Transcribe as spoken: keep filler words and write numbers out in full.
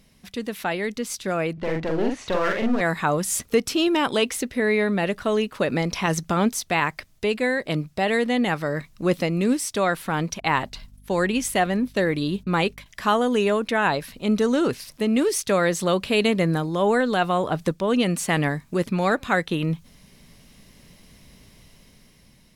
After the fire destroyed their Duluth store and warehouse, the team at Lake Superior Medical Equipment has bounced back bigger and better than ever with a new storefront at forty-seven thirty Mike Calaleo Drive in Duluth. The new store is located in the lower level of the Bullion Center with more parking,